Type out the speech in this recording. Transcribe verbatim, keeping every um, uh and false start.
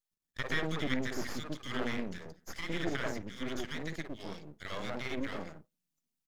È tempo di mettersi sotto duramente. Scrivi le frasi più velocemente che puoi. Prova e riprova.